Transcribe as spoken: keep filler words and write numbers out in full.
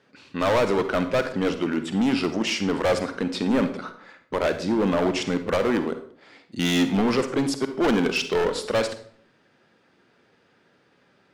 наладила контакт между людьми, живущими в разных континентах, породила научные прорывы. И мы уже, в принципе, поняли, что страсть